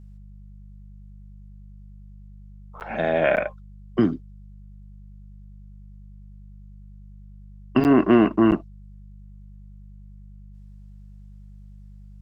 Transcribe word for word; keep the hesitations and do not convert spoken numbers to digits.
へえ。うん。うんうんうん。